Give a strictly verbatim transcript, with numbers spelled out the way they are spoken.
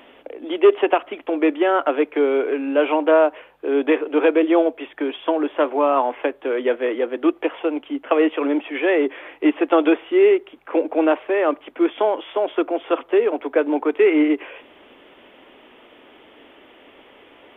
L'idée de cet article tombait bien avec euh, l'agenda euh, de, de rébellion, puisque sans le savoir, en fait, il euh, y avait, il y avait d'autres personnes qui travaillaient sur le même sujet, et, et c'est un dossier qui, qu'on, qu'on a fait un petit peu sans, sans se concerter, en tout cas de mon côté, et